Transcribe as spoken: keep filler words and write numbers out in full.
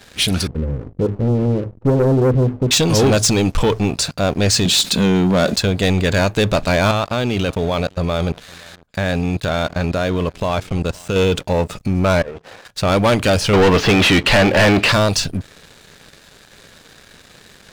At the moment. Oh. And that's an important uh, message to uh, to again get out there. But they are only level one at the moment, and uh, and they will apply from the third of May. So I won't go through all the things you can and can't